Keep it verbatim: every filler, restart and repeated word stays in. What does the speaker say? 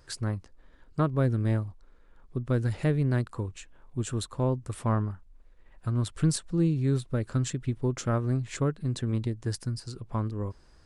next night, not by the mail, but by the heavy night coach, which was called the Farmer, and was principally used by country people traveling short intermediate distances upon the road.